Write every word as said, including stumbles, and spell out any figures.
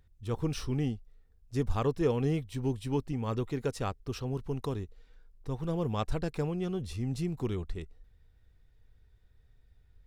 যখন শুনি যে ভারতে অনেক যুবক যুবতী মাদকের কাছে আত্মসমর্পণ করে, তখন আমার মাথাটা কেমন যেন ঝিমঝিম করে ওঠে।